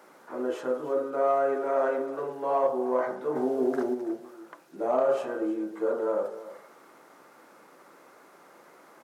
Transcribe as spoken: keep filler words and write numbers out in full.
ونشهد أن لا إله إلا الله وحده لا شريك له